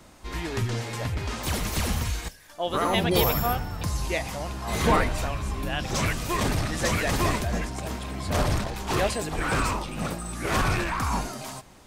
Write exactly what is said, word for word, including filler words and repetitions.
Really, really executive. Oh, was Round it him a gaming card? Yeah. Oh, I want to see that again. This is exactly that. He also has a pretty decent G.